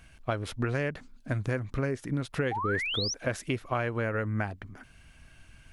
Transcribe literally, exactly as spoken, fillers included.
I was bled and then placed in a strait waistcoat as if I were a madman.